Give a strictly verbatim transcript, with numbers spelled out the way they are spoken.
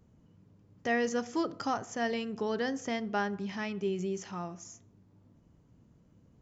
there is a food court selling Golden Sand Bun behind Daisy's house